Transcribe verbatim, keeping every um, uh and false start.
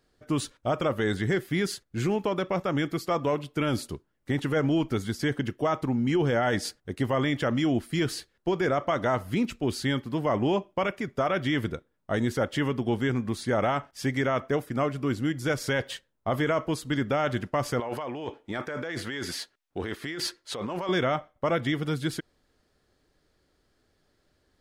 através de refis junto ao Departamento Estadual de Trânsito. Quem tiver multas de cerca de quatro mil reais, equivalente a mil F I R S, poderá pagar vinte por cento do valor para quitar a dívida. A iniciativa do governo do Ceará seguirá até o final de dois mil e dezessete. Haverá a possibilidade de parcelar o valor em até dez vezes. O refis só não valerá para dívidas de